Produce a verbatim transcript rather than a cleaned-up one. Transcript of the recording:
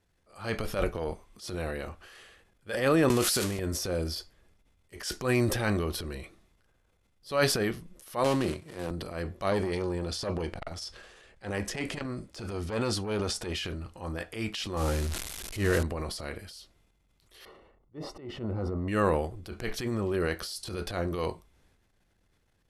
hypothetical scenario. The alien looks at me and says, "Explain tango to me." So I say, "Follow me," and I buy the alien a subway pass, and I take him to the Venezuela station on the H line here in Buenos Aires. This station has a mural depicting the lyrics to the tango